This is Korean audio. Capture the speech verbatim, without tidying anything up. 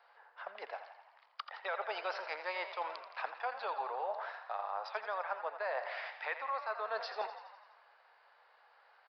합니다. 여러분, 이것은 굉장히 좀 단편적으로 어, 설명을 한 건데, 베드로 사도는 지금